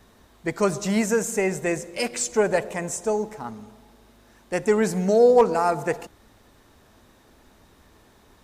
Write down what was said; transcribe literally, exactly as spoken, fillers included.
Because Jesus says there's extra that can still come, that there is more love that can